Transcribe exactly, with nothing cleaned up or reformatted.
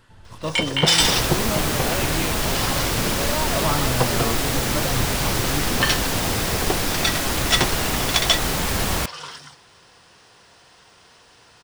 اختصوا من طبعا